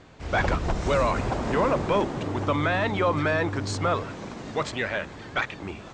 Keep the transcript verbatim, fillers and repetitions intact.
Back up. Where are you? You're on a boat with the man your man could smell her. What's in your hand? Back at me.